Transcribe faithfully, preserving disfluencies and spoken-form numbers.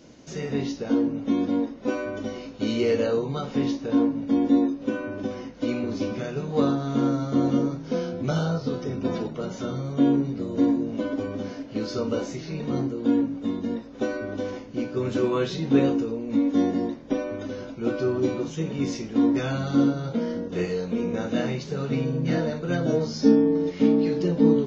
Festa, e era uma festa de música luar, mas o tempo foi passando e o samba se firmando, e com João Gilberto lutou e conseguiu esse lugar. Terminada a historinha, lembramos que o tempo